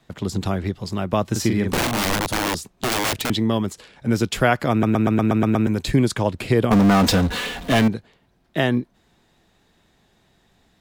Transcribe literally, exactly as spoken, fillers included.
have to listen to Tommy Peoples, and I bought the C D and it's one of those, you know, life-changing moments. And there's a track on, and the tune is called "Kid on the Mountain," and and